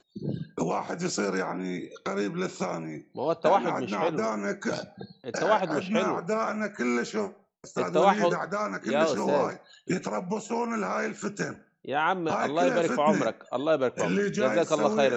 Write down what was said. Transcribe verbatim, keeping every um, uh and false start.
واحد يصير يعني قريب للثاني. ما هو التوحد مش حلو. ك... التوحد مش حلو. اعدائنا كلش استاذ وليد، اعدائنا كلش هواي يتربصون لهاي الفتن يا عم. الله يبارك في عمرك، الله يبارك في عمرك، جزاك الله خير.